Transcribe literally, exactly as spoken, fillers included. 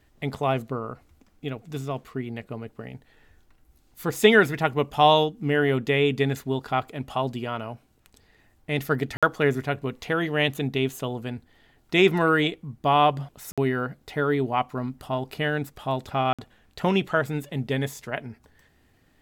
and Clive Burr. You know, this is all pre-Nico McBrain. For singers, we talked about Paul Mary O'Day, Dennis Wilcock, and Paul Di'Anno. And for guitar players, we talked about Terry Ranson, Dave Sullivan, Dave Murray, Bob Sawyer, Terry Wapram, Paul Cairns, Paul Todd, Tony Parsons, and Dennis Stratton.